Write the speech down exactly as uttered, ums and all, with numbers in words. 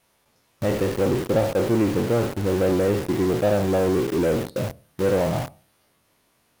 Näiteks valis rahva tulisel toetusel välja Eesti kõige parem laulu üleüldse, Verona.